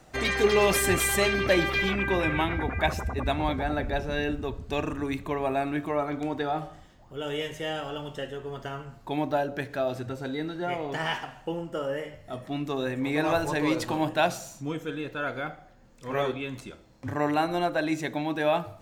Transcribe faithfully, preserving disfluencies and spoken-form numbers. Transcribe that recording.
Capítulo sesenta y cinco de MangoCast. Estamos acá en la casa del doctor Luis Corbalán. Luis Corbalán, ¿cómo te va? Hola audiencia, hola muchachos, ¿cómo están? ¿Cómo está el pescado? ¿Se está saliendo ya? Está o? a punto de... A punto de... Miguel Balcevich, ¿cómo estás? Muy feliz de estar acá. Hola audiencia. Rolando Natalicia, ¿cómo te va?